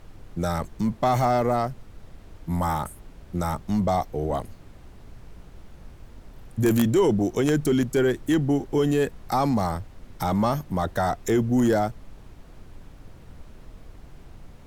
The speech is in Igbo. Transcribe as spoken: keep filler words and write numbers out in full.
na mpaghara ma na mba ụwa. Davido bụ onye tolitere ịbụ onye ama ama maka egwu ya